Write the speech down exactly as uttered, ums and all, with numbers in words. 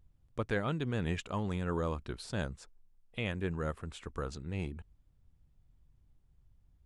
but they're undiminished only in a relative sense and in reference to present need.